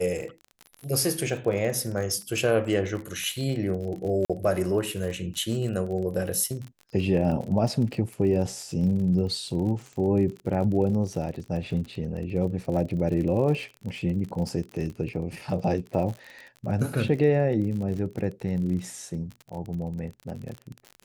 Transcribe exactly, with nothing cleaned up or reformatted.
não sei se tu já conhece, mas tu já viajou pro Chile ou, ou Bariloche na Argentina, algum lugar assim? Já, o máximo que eu fui assim do sul foi para Buenos Aires, na Argentina. Já ouvi falar de Bariloche, no Chile, com certeza já ouvi falar e tal, mas nunca cheguei aí, mas eu pretendo ir sim, em algum momento na minha vida.